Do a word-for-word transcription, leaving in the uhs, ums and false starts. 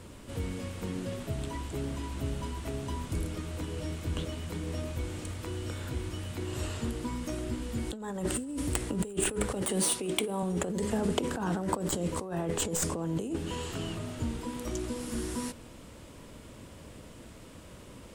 మనకి బీట్రూట్ కొంచెం స్వీట్గా ఉంటుంది కాబట్టి కారం కొంచెం ఎక్కువ యాడ్ చేసుకోండి.